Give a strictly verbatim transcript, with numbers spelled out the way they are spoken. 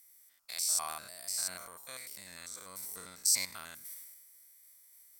I saw this and a perfectionism at the same time.